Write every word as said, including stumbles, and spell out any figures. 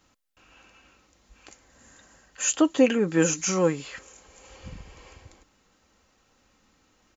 что ты любишь джой